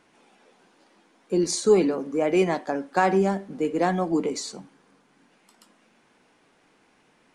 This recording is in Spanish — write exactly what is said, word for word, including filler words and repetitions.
El suelo de arena calcárea de grano grueso.